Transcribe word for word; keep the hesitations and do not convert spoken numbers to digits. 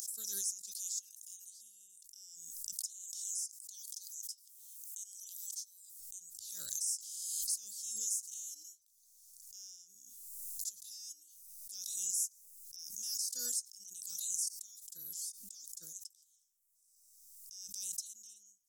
further his education, and he um, obtained his doctorate in literature in Paris. So he was in um, Japan, got his uh, master's, and then he got his doctor's doctorate uh, by attending